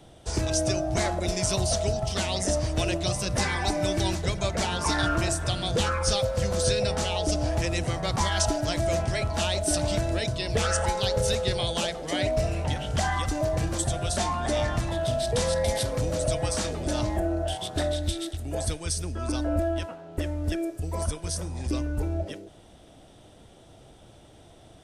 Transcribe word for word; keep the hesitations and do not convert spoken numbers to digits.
I'm still wearing these old school trousers. All the guns are down, I'm no longer a browser. I'm pissed on my laptop using a browser. And if I crash, like real break lights, I keep breaking lights, feel like taking my life, right? Yep, yep. Who's to a snoozer? Who's to a snoozer? Who's to a snoozer? Yep, yep, yep. Who's to a snoozer? Yep.